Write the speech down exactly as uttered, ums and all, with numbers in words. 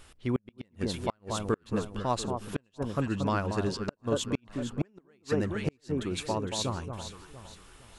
He would begin his final spurt and, if possible, finish the hundred miles at his utmost speed, win the race, and then hasten to his father's side.